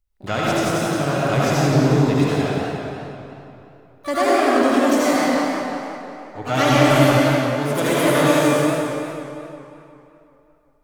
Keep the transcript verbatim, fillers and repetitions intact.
外出先から会社に戻ってきたら、ただいま戻りました。お帰りなさい。